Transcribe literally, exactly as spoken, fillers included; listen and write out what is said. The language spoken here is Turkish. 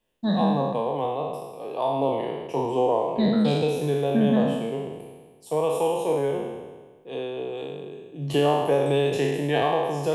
Hı hı. Anlamam ama, eee, anlamıyor. Çok zor Hı anlıyor. hı. Ben de Hı sinirlenmeye hı. başlıyorum. Sonra soru soruyorum. Eee, cevap vermeye çekiniyor ama kızacak